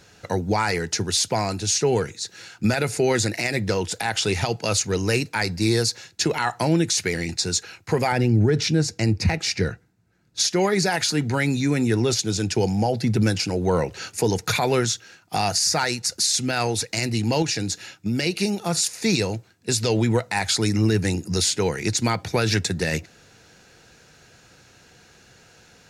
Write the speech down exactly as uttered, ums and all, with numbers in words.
are wired to respond to stories. Metaphors and anecdotes actually help us relate ideas to our own experiences, providing richness and texture. Stories actually bring you and your listeners into a multidimensional world full of colors, uh, sights, smells, and emotions, making us feel as though we were actually living the story. It's my pleasure today